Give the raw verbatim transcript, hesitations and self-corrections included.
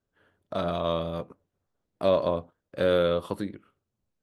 اه اه اه, آه خطير.